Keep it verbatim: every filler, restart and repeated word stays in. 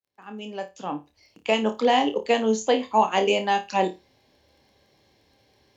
داعمين لترامب، كانوا قلال وكانوا يصيحوا علينا قل.